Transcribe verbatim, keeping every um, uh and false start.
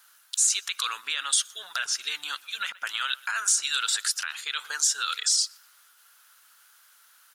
Siete colombianos, un brasileño y un español han sido los extranjeros vencedores.